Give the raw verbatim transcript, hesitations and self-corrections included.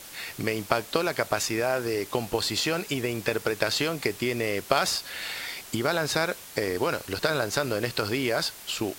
Me impactó la capacidad de composición y de interpretación que tiene Paz, y va a lanzar, eh, bueno, lo están lanzando en estos días, su